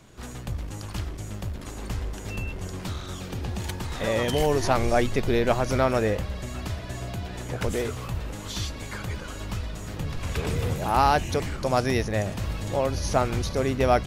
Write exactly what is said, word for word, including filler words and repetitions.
えー、モールさんがいてくれるはずなので、ここで、えー、あーちょっとまずいですね。モールさん一人では